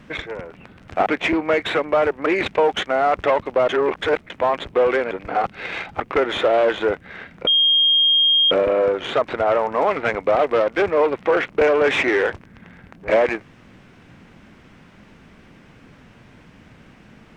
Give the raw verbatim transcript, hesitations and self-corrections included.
But you make somebody, these folks now talk about your responsibility in it, and now I criticize uh, uh, something I don't know anything about, but I do know the first bill this year added